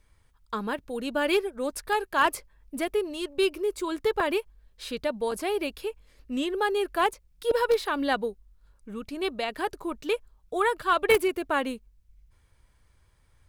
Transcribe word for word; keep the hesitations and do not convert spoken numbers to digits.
আমার পরিবারের রোজকার কাজ যাতে নির্বিঘ্নে চলতে পারে সেটা বজায় রেখে নির্মাণের কাজ কীভাবে সামলাবো? রুটিনে ব্যাঘাত ঘটলে ওরা ঘাবড়ে যেতে পারে।